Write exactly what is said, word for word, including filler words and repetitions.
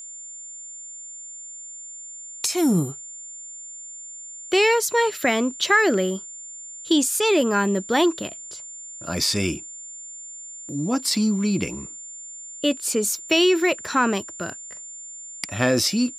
Two. There's my friend Charlie. He's sitting on the blanket. I see. What's he reading? It's his favorite comic book. Has he